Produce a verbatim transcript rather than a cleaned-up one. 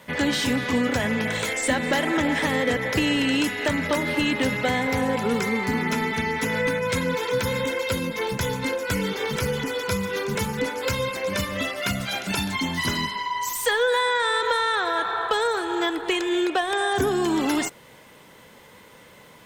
Kesyukuran, sabar menghadapi tempuh hidup baru. Selamat pengantin baru.